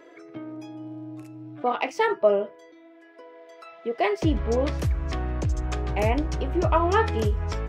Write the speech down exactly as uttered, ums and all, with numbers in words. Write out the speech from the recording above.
For example, you can see bulls, and if you are lucky,